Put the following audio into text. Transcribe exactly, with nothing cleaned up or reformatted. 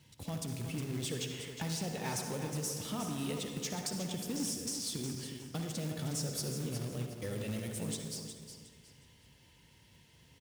quantum computing research. I just had to ask whether this hobby attracts a bunch of physicists who understand the concepts of, you know, like aerodynamic forces.